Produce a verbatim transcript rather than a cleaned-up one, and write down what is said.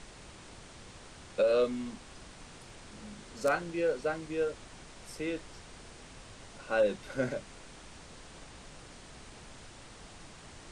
Ähm, sagen wir, sagen wir, zählt halb.